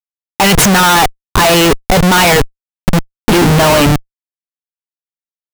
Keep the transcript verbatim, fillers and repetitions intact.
and it's not, I admire you knowing